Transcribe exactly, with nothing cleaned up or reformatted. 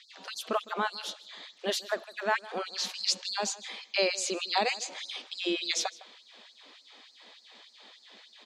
los programados nos recuerdan unas fiestas eh, similares y eso.